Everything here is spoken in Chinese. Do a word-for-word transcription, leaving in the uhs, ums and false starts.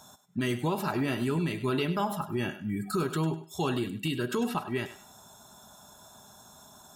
美国法院由美国联邦法院与各州或领地的州法院